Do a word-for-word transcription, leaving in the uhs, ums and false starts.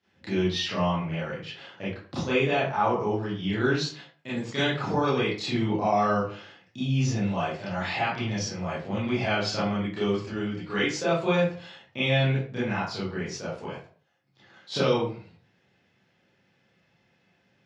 good, strong marriage. Like, play that out over years, and it's going to correlate to our ease in life and our happiness in life when we have someone to go through the great stuff with and the not so great stuff with. So